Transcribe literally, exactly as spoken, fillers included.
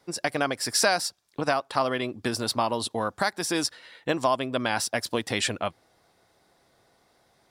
economic success without tolerating business models or practices involving the mass exploitation of